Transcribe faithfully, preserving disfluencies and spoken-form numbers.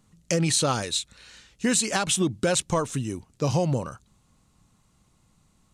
any size. Here's the absolute best part for you, the homeowner.